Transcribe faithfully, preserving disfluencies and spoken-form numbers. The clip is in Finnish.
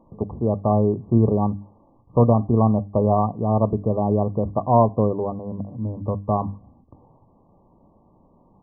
tai Syyrian sodan tilannetta ja, ja arabikevään jälkeistä aaltoilua, niin, niin tota,